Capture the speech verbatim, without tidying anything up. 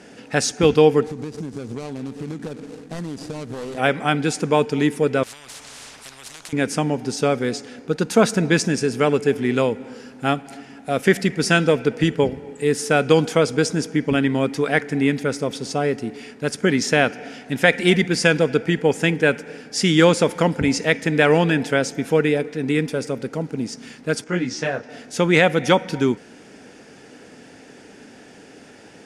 has spilled over to business as well. And if you look at any survey, I'm, I'm just about to leave for Davos, looking at some of the surveys, but the trust in business is relatively low. Uh, uh, fifty percent of the people is, uh, don't trust business people anymore to act in the interest of society. That's pretty sad. In fact, eighty percent of the people think that C E Os of companies act in their own interest before they act in the interest of the companies. That's pretty sad. So we have a job to do.